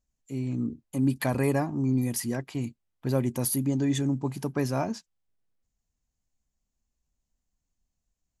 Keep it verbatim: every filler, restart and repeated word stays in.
en, en mi carrera, en mi universidad, que pues ahorita estoy viendo y son un poquito pesadas.